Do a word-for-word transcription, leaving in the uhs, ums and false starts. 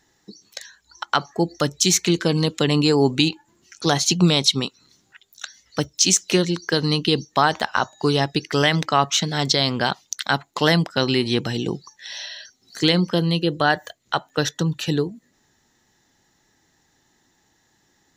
आपको पच्चीस किल करने पड़ेंगे, वो भी क्लासिक मैच में। पच्चीस किल करने के बाद आपको यहाँ पे क्लेम का ऑप्शन आ जाएगा, आप क्लेम कर लीजिए भाई लोग। क्लेम करने के बाद आप कस्टम खेलो।